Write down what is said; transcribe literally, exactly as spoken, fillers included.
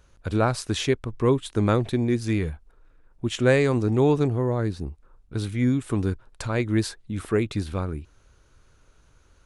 At last the ship approached the mountain Nizia, which lay on the northern horizon as viewed from the Tigris-Euphrates valley.